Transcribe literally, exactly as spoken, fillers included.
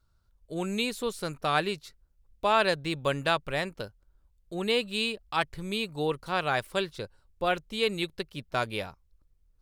उन्नी सौ संताली च भारत दी बंडा परैंत्त, उ'नें गी अठमीं गोरखा राइफल्स च परतियै नयुक्त कीता गेआ।